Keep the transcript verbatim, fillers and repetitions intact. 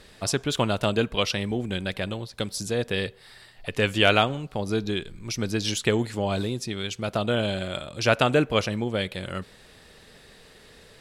C'est plus qu'on attendait le prochain move de Nakano. C'est comme tu disais, elle était, elle était violente. Puis on disait de, moi, je me disais jusqu'à où ils vont aller. Je m'attendais, à, j'attendais le prochain move avec un.